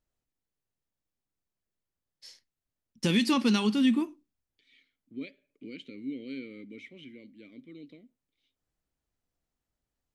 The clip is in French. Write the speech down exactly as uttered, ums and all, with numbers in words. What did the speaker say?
T'as vu toi un peu Naruto du coup? Ouais, ouais, je t'avoue, en vrai, euh, bah, je pense que j'ai vu un- il y a un peu longtemps.